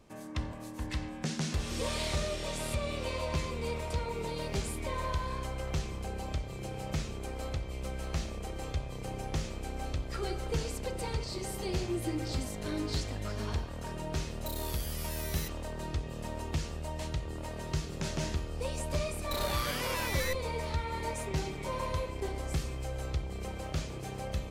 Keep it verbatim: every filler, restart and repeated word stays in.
And just punch the clock. These days my life has no purpose.